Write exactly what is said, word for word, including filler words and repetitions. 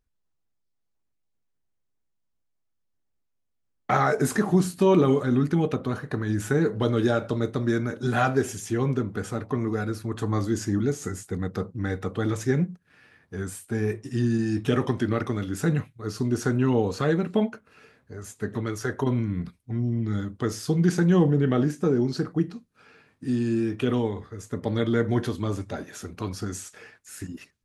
Ah, es que justo la- el último tatuaje que me hice, bueno, ya tomé también la decisión de empezar con lugares mucho más visibles. Este, me, ta- me tatué la sien, este, y quiero continuar con el diseño. Es un diseño cyberpunk. Este, comencé con un, eh, pues, un diseño minimalista de un circuito y quiero este, ponerle muchos más detalles. Entonces, sí.